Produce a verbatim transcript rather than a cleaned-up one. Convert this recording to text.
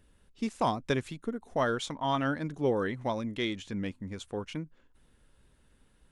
He thought that if he could acquire some honor and glory while engaged in making his fortune,